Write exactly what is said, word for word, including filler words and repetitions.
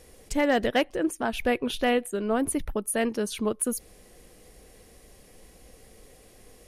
Teller direkt ins Waschbecken stellt, sind neunzig Prozent des Schmutzes